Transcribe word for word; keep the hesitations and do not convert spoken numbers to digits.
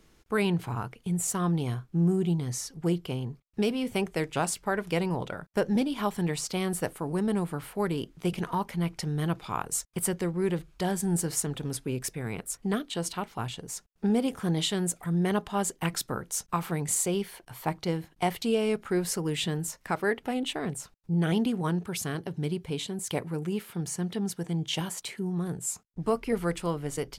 Brain fog, insomnia, moodiness, weight gain. Maybe you think they're just part of getting older, but MIDI Health understands that for women over forty, they can all connect to menopause. It's at the root of dozens of symptoms we experience, not just hot flashes. MIDI clinicians are menopause experts, offering safe, effective, F D A-approved solutions covered by insurance. ninety-one percent of MIDI patients get relief from symptoms within just two months. Book your virtual visit today